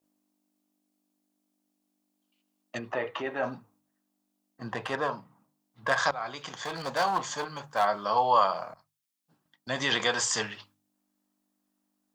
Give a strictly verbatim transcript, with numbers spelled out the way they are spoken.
أنت كده أنت كده دخل عليك الفيلم ده والفيلم بتاع اللي هو نادي الرجال السري.